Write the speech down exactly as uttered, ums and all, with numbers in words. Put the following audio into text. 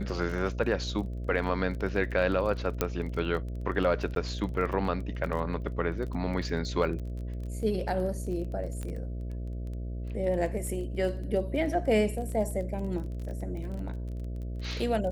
Entonces esa estaría supremamente cerca de la bachata, siento yo. Porque la bachata es súper romántica, ¿no? ¿No te parece? Como muy sensual. Sí, algo así parecido. De verdad que sí. Yo, yo pienso que esas se acercan más, se asemejan más. Y bueno,